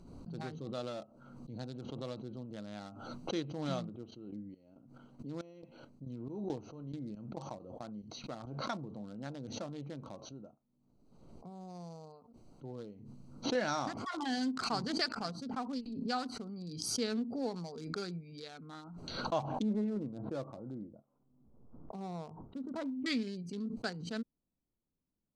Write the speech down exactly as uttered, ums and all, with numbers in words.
这就说到了，你看这就说到了最重点了呀。最重要的就是语言，因为你如果说你语言不好的话，你基本上是看不懂人家那个校内卷考试的。哦，对，虽然啊，那他们考这些考试，他会要求你先过某一个语言吗？哦 ，E J U 里面是要考日语的。哦，就是他日语已经本身